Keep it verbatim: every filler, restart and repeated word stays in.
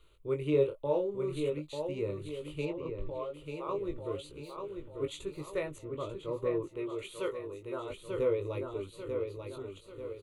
When he had almost when he had reached the end, he came upon the following verses, which took his fancy much, although they were certainly not very like those very like those.